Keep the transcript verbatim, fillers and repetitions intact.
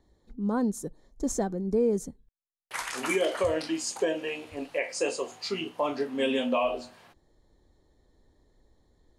months to seven days. We are currently spending in excess of three hundred million dollars